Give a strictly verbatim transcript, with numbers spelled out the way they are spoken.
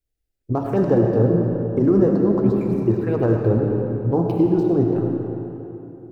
Marcel Dalton est l'honnête oncle suisse des frères Dalton, banquier de son état.